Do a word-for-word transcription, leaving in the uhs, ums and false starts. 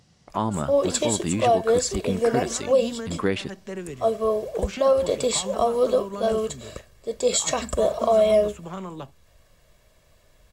Armor was full of the usual Cook-seeking courtesy and gracious. I will upload a diss. I will upload the diss track that I am.